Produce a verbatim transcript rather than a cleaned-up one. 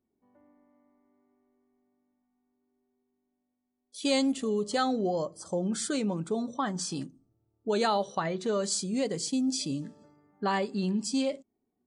天主将我从睡梦中唤醒，我要怀着喜悦的心情来迎接